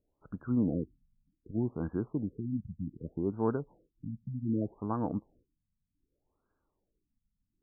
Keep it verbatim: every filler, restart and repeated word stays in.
between ons, broers en zussen, die geen geïnteresseerd worden, die het verlangen om